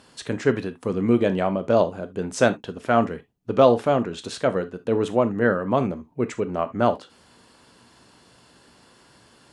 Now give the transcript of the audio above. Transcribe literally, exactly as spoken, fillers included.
contributed for the Mugenyama bell had been sent to the foundry, the bell founders discovered that there was one mirror among them which would not melt.